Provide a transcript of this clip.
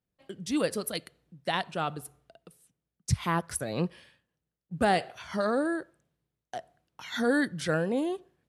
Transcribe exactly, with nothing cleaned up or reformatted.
do it. So it's like that job is taxing. But her, her journey